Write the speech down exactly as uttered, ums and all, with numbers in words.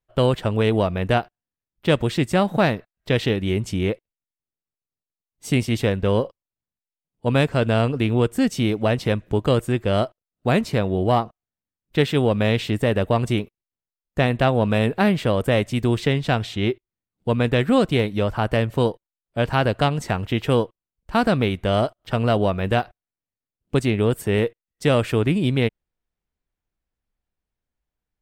都成为我们的。这不是交换，这是连结。信息选读，我们可能领悟自己完全不够资格，完全无望，这是我们实在的光景。但当我们按手在基督身上时，我们的弱点由他担负，而他的刚强之处，他的美德成了我们的。不仅如此，就属灵一面，